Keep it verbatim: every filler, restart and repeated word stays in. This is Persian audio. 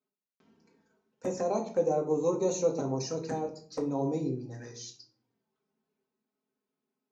پسرک پدر بزرگش را تماشا کرد که نامهای مینوشت.